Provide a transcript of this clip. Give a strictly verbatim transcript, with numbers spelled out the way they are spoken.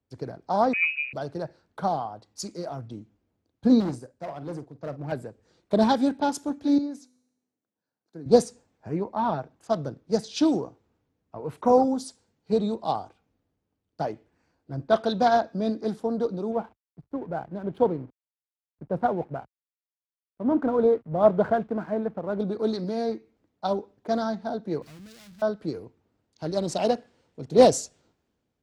كده اي بعد كده كارد سي اي ار دي. بليز طبعا لازم يكون طلب مهذب. Can I have your passport please؟ Yes here you are. تفضل. Yes sure. أو of course here you are. طيب ننتقل بقى من الفندق نروح السوق بقى نعمل شوبينج التسوق بقى. فممكن أقول إيه؟ بار دخلت محل فالراجل بيقول لي may أو can I help you؟ أو may I help you؟ هل يعني أساعدك؟ قلت له yes.